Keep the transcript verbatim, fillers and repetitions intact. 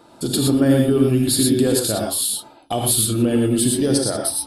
to the main building, you can see the guest house. Opposite to the main building, you see the guest house.